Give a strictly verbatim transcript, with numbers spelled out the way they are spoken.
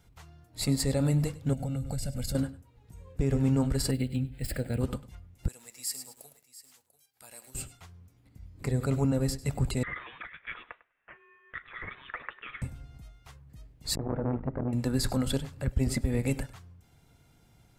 Sinceramente no conozco a esa persona, pero mi nombre Saiyajin es Kakaroto, pero me dicen Goku, me dicen Goku para gusto. Creo que alguna vez escuché. Seguramente también debes conocer al príncipe Vegeta.